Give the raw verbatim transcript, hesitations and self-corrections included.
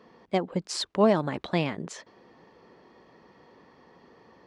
that would spoil my plans.